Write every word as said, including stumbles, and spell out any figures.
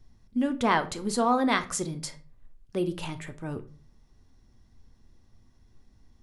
No doubt it was all an accident, Lady Cantrip wrote.